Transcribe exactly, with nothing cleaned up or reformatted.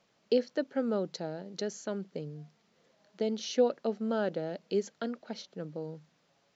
If the promoter does something, then short of murder is unquestionable.